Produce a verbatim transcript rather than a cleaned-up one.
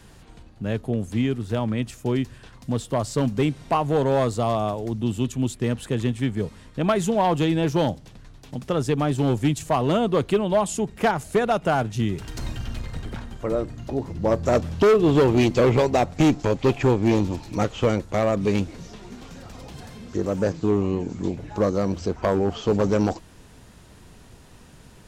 né, com o vírus. Realmente foi uma situação bem pavorosa o dos últimos tempos que a gente viveu. Tem mais um áudio aí, né, João? Vamos trazer mais um ouvinte falando aqui no nosso Café da Tarde. Boa tarde a todos os ouvintes, é o João da Pipa, eu tô te ouvindo. Marcos Franco, parabéns pela abertura do, do programa que você falou sobre a democracia.